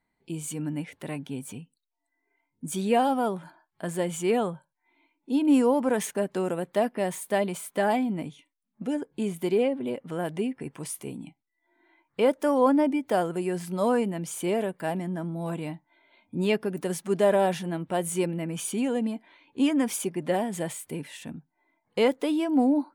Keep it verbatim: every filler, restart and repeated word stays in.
из земных трагедий. Дьявол Азазел, имя и образ которого так и остались тайной, был издревле владыкой пустыни. Это он обитал в ее знойном серо-каменном море, некогда взбудораженным подземными силами и навсегда застывшим. Это ему